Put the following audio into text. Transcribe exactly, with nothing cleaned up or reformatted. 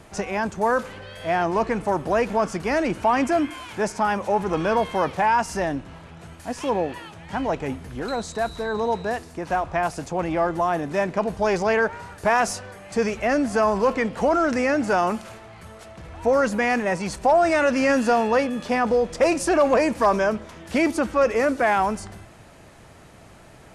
To Antwerp, and looking for Blake once again. He finds him, this time over the middle for a pass, and nice little, kind of like a Euro step there a little bit. Gets out past the twenty yard line, and then a couple plays later, pass to the end zone, looking corner of the end zone for his man, and as he's falling out of the end zone, Leighton Campbell takes it away from him, keeps a foot inbounds,